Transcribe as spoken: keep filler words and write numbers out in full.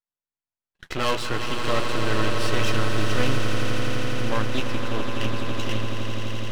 The closer he got to the realization of the dream, the more difficult things became.